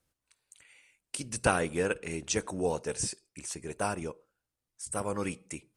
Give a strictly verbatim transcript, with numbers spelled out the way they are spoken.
Kid Tiger e Jack Waters, il segretario, stavano ritti.